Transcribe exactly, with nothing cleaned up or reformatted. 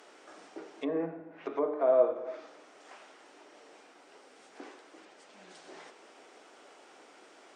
In the book of